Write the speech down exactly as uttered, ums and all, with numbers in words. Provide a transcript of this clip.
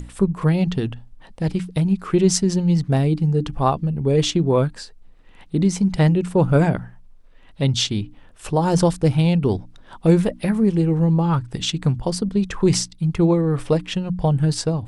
for granted that if any criticism is made in the department where she works, it is intended for her, and she flies off the handle over every little remark that she can possibly twist into a reflection upon herself.